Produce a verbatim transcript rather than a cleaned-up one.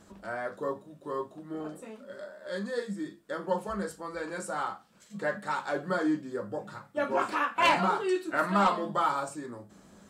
eh kwaku kwaku mo enye easy enkrofo na sponsor enye sa kaka aduma ye di ye boka ye boka eh ma mo ba ha se no